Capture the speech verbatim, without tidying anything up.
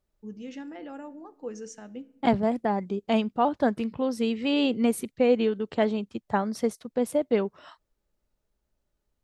por dia já melhora alguma coisa, sabe? É verdade, é importante. Inclusive, nesse período que a gente tá, não sei se tu percebeu,